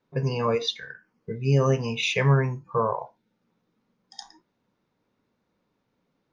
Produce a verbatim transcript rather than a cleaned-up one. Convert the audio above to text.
Open the oyster, revealing a shimmering pearl.